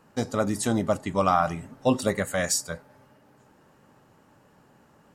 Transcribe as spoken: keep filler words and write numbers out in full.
e tradizioni particolari, oltre che feste.